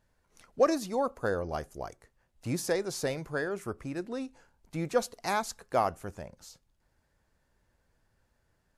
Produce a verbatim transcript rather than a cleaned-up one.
What is your prayer life like? Do you say the same prayers repeatedly? Do you just ask God for things?